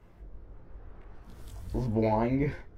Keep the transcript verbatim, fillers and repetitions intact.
Boing.